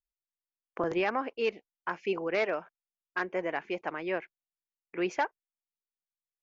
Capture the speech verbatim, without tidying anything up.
Podríamos ir a Figureros antes de la fiesta mayor, ¿Luisa?